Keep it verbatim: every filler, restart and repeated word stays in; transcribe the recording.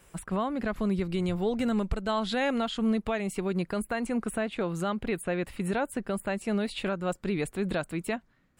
Москва, у микрофона Евгения Волгина. Мы продолжаем. Наш умный парень сегодня Константин Косачев, зампред Совета Федерации. Константин, Ось, вчера вас приветствую. Здравствуйте.